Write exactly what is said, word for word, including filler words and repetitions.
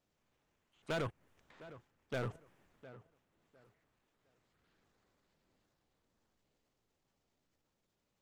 Claro, claro, claro, claro, claro.